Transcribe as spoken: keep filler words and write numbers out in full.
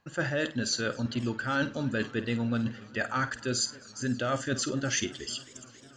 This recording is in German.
Verhältnisse und die lokalen Umweltbedingungen der Arktis sind dafür zu unterschiedlich.